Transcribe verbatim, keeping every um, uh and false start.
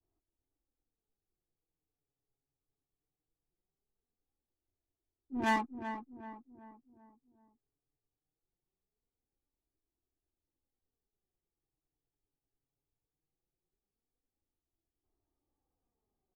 Ouais, ouais, ouais, ouais, ouais, ouais.